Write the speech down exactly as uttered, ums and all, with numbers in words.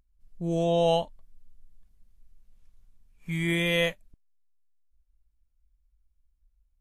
我约